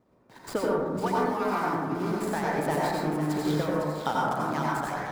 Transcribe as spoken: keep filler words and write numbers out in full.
So what you are on the inside is actually meant to show up on the outside.